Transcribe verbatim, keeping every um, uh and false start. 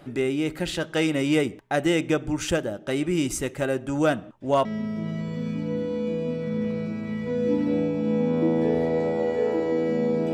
beeyay ka shaqaynayay adeega bulshada qaybihiisa kala duwan waa